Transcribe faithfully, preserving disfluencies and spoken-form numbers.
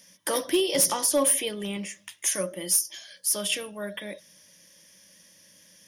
Gopi is also a philanthropist, social worker,